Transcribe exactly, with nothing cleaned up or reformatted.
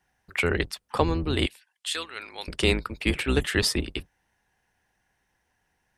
It's common belief children won't gain computer literacy if